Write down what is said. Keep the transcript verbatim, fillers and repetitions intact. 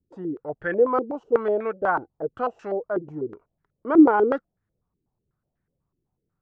ti openima bosome no da etoso aduonu me maame